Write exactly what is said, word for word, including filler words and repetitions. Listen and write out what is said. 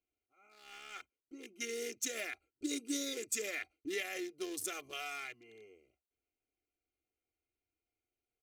А, бегите, бегите, я иду за вами.